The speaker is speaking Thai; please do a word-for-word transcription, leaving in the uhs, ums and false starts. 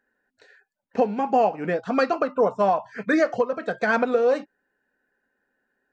ผมมาบอกอยู่เนี่ยทำไมต้องไปตรวจสอบเรียกคนแล้วไปจัดการมันเลย